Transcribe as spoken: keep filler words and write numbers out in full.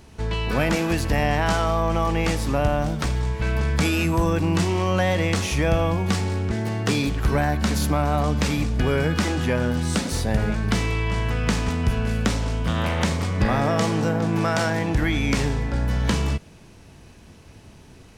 When he was down on his luck, he wouldn't let it show. He'd crack a smile, keep working just the same. Mom, the mind reader,